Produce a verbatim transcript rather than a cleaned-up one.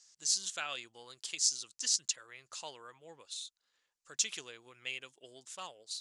This is valuable in cases of dysentery and cholera morbus, particularly when made of old fowls.